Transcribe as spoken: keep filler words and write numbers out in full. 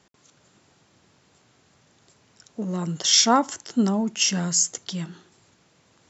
ландшафт на участке